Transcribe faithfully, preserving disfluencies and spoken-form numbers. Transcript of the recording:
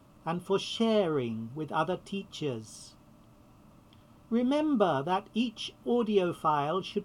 and for sharing with other teachers. Remember that each audio file should